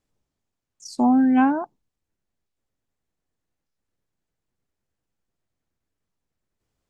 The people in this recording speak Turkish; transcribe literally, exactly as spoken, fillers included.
Sonra